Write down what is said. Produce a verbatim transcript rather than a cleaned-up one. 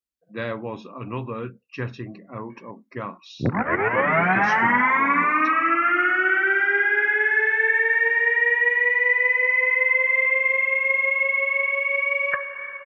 There was another jetting out of gas from a distant point.